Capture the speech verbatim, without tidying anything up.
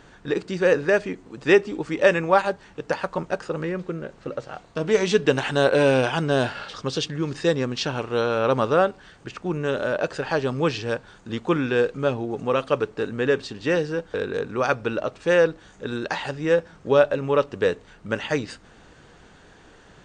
الاكتفاء الذاتي وفي آن واحد التحكم أكثر ما يمكن في الأسعار. طبيعي جدا احنا آه عندنا خمسة اليوم الثانية من شهر آه رمضان باش تكون آه أكثر حاجة موجهة لكل ما هو مراقبة الملابس الجاهزة، لعب الأطفال، الأحذية والمرطبات، من حيث